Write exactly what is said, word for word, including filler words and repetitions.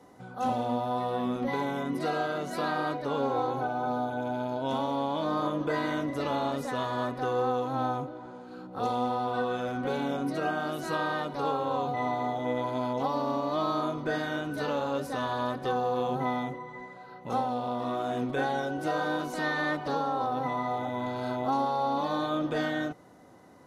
Om Bendra Sado, Om Bendra Sado, Om Bendra Sado, Om Bendra Sado, Om Bendra Sado.